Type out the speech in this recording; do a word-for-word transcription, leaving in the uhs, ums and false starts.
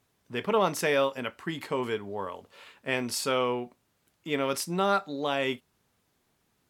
they put them on sale in a pre-COVID world. And so, you know, it's not like